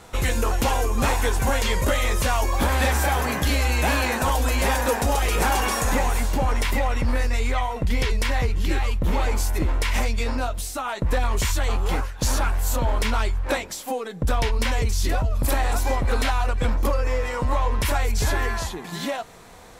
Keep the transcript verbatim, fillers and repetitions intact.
In the boat, niggas bringing bands out. That's how we get it in, only at the White House. Party, party, party, man, they all getting naked, wasted, hanging upside down, shaking. Shots all night, thanks for the donation. Task walk a lot up and put it in rotation. Yep.